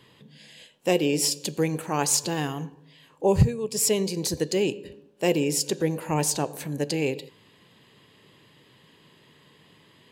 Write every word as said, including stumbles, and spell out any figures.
That is, to bring Christ down, or who will descend into the deep? That is, to bring Christ up from the dead.